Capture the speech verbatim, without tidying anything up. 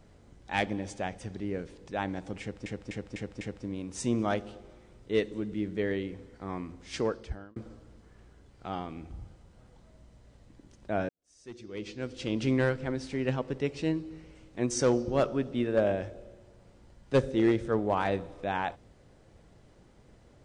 agonist activity of dimethyltryptamine seemed like it would be very um, short-term um, uh, situation of changing neurochemistry to help addiction. And so what would be the, the theory for why that